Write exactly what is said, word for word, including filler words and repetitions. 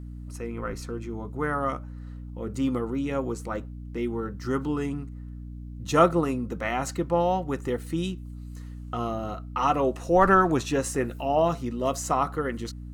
saying it right, Sergio Aguero or Di Maria, was like they were dribbling, juggling the basketball with their feet. Uh, Otto Porter was just in awe. He loved soccer and just